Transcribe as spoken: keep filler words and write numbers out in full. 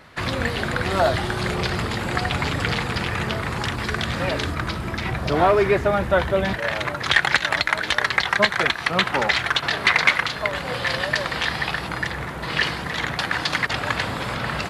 Look. So why we get someone to start filling? Something simple.